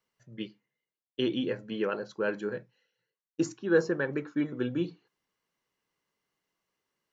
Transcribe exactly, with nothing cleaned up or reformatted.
B, ए E F B वाला square जो है, इसकी वजह से मैग्नेटिक फील्ड विल बी